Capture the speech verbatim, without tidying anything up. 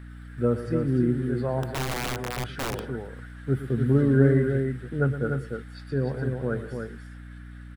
The seaweed is also on shore, with the blue rage limpets still in place.